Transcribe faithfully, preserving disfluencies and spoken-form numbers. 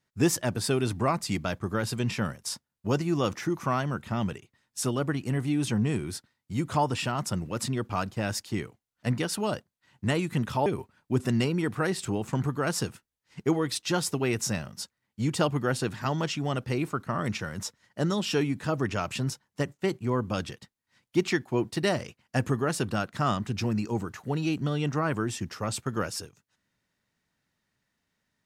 This episode is brought to you by Progressive Insurance. Whether you love true crime or comedy, celebrity interviews or news, you call the shots on what's in your podcast queue. And guess what? Now you can call too with the Name Your Price tool from Progressive. It works just the way it sounds. You tell Progressive how much you want to pay for car insurance, and they'll show you coverage options that fit your budget. Get your quote today at Progressive dot com to join the over twenty-eight million drivers who trust Progressive.